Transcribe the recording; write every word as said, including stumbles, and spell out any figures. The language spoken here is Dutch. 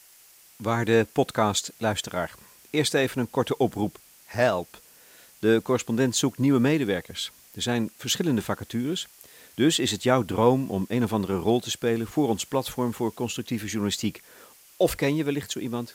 Waarde podcastluisteraar, eerst even een korte oproep. Help! De correspondent zoekt nieuwe medewerkers. Er zijn verschillende vacatures. Dus is het jouw droom om een of andere rol te spelen voor ons platform voor constructieve journalistiek? Of ken je wellicht zo iemand?